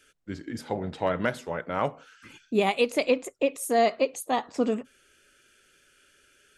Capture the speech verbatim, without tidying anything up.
this, this whole entire mess right now. Yeah, it's it's it's uh, it's that sort of